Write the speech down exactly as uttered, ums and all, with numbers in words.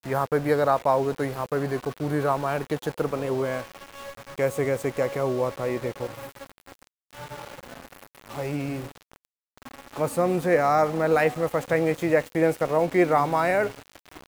यहाँ पे भी अगर आप आओगे तो यहाँ पे भी देखो पूरी रामायण के चित्र बने हुए हैं, कैसे कैसे क्या क्या हुआ था। ये देखो भाई, कसम से यार मैं लाइफ में फर्स्ट टाइम ये चीज़ एक्सपीरियंस कर रहा हूँ कि रामायण